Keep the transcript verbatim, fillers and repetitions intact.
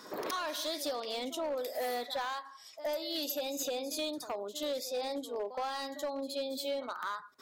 二十九年驻呃扎呃御前前军统制衔主官中军军马。